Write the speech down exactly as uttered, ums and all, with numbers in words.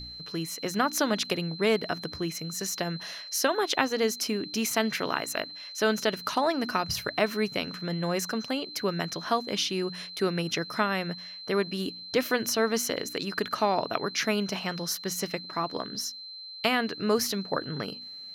the police is not so much getting rid of the policing system so much as it is to decentralize it. So instead of calling the cops for everything from a noise complaint to a mental health issue to a major crime, there would be different services that you could call that were trained to handle specific problems. And most importantly,